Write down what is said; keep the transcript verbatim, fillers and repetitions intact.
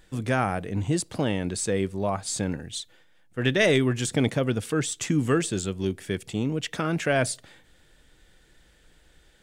of God and his plan to save lost sinners. For today, we're just going to cover the first two verses of Luke fifteen, which contrast